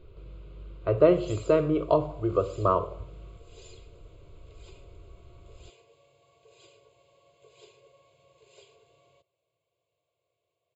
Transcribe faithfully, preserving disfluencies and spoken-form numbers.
And then she sent me off with a smile.